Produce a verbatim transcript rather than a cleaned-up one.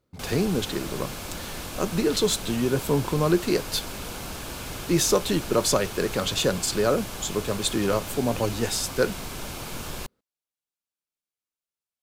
containers till det, va? Att dels så styr det funktionalitet. Vissa typer av sajter är kanske känsligare, så då kan vi styra, får man ha gäster?